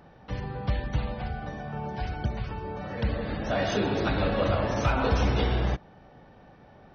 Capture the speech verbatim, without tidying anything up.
在水路上要做到三个区别。